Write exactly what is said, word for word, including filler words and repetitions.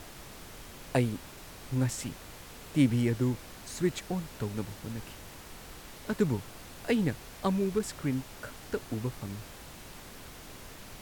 ꯑꯩ ꯉꯁꯤ T V ꯑꯗꯨ ꯁ꯭ꯋꯤꯆ ꯑꯣꯟ ꯇꯧꯅꯕ ꯍꯣꯠꯅꯈꯤ, ꯑꯗꯨꯕꯨ ꯑꯩꯅ ꯑꯃꯨꯕ ꯁ꯭ꯀ꯭ꯔꯤꯟ ꯈꯛꯇ ꯎꯕ ꯐꯪꯉꯤ꯫